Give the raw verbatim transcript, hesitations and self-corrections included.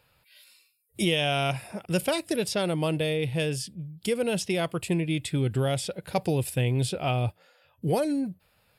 Yeah, the fact that it's on a Monday has given us the opportunity to address a couple of things. Uh, one